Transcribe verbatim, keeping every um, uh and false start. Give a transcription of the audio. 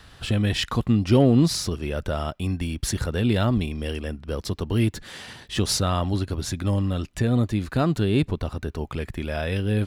השמש קוטון ג'ונס, רביעת האינדי פסיכדליה ממרילנד בארצות הברית, שעושה מוזיקה בסגנון אלטרנטיב קאנטרי, פותחת את רוקלקטי לערב